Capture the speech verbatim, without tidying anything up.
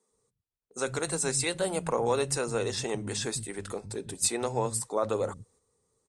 Закрите засідання проводиться за рішенням більшості від конституційного складу Верховної Ради.